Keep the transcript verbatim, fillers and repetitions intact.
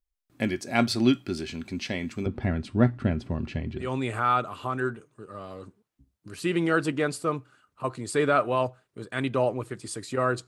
And its absolute position can change when the parent's rect transform changes. They only had one hundred uh, receiving yards against them. How can you say that? Well, it was Andy Dalton with fifty-six yards.